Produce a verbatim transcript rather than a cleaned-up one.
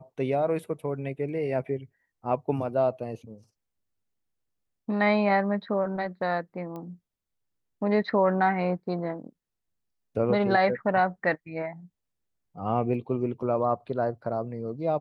तैयार हो इसको छोड़ने के लिए, या फिर आपको मजा आता है इसमें? नहीं यार, मैं छोड़ना चाहती हूँ। मुझे छोड़ना है ये चीजें। चलो मेरी ठीक है। लाइफ खराब कर रही है। हाँ बिल्कुल बिल्कुल, अब आपकी लाइफ खराब नहीं होगी।